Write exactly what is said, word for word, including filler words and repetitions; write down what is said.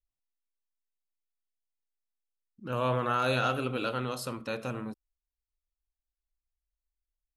اه، ما انا هي اغلب الاغاني اصلا بتاعتها لما